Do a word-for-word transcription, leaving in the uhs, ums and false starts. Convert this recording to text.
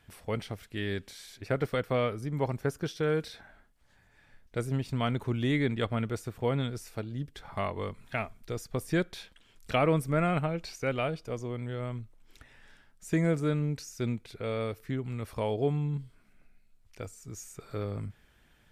Freundschaft geht. Ich hatte vor etwa sieben Wochen festgestellt, dass ich mich in meine Kollegin, die auch meine beste Freundin ist, verliebt habe. Ja, das passiert gerade uns Männern halt sehr leicht. Also wenn wir Single sind, sind äh, viel um eine Frau rum. Das ist äh,